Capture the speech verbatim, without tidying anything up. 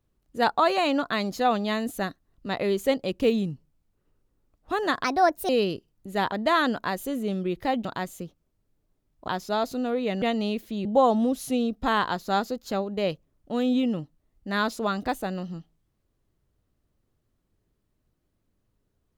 za ɔyɛn no ankyerɛ nyansa ma ɛresen ekeyin. Hɔ na ade ɔte za ɔdaa no ase zimmirika dwo ase. Asoa so no reyɛ no dwane fi bɔɔ mu sui paa asoa so kyɛw dɛ ɔnyi no, nanso wankasa no ho.